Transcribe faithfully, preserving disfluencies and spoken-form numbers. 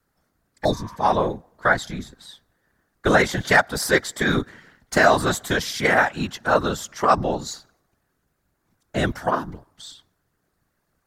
Also follow Christ Jesus. Galatians chapter six, two tells us to share each other's troubles and problems.